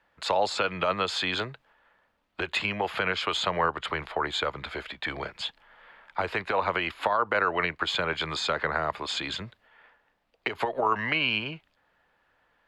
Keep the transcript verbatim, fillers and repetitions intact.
it's all said and done this season, the team will finish with somewhere between forty-seven to fifty-two wins. I think they'll have a far better winning percentage in the second half of the season. If it were me,